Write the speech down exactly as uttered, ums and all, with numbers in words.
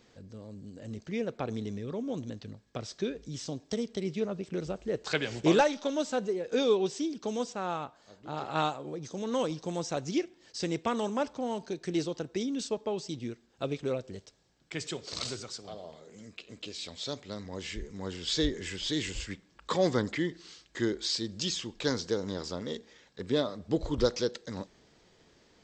Dans, elle n'est plus là parmi les meilleurs au monde maintenant, parce qu'ils sont très très durs avec leurs athlètes. Très bien, vous parlez... Et là, ils commencent à, eux aussi, ils commencent à, à, à, ils commencent, non, ils commencent à dire, ce n'est pas normal que, que les autres pays ne soient pas aussi durs avec leurs athlètes. Question. Alors, une, une question simple. Hein. Moi, je, moi, je sais, je sais, je suis convaincu que ces dix ou quinze dernières années, eh bien, beaucoup d'athlètes